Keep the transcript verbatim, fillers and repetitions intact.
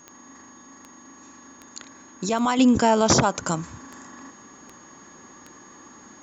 я маленькая лошадка